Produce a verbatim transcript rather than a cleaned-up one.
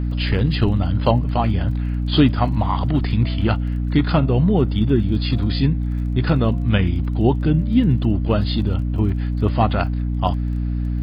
全球南方发言，所以他马不停蹄啊，可以看到莫迪的一个企图心，你看到美国跟印度关系的会的发展啊。